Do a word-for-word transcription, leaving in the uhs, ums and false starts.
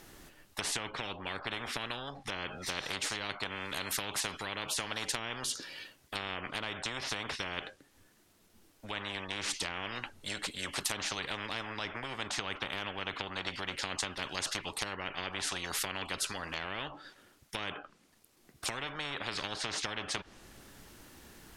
the so-called marketing funnel that, that Atrioc and, and folks have brought up so many times. Um, and I do think that when you niche down, you you potentially, and, and like move into like the analytical nitty-gritty content that less people care about, obviously your funnel gets more narrow. But part of me has also started to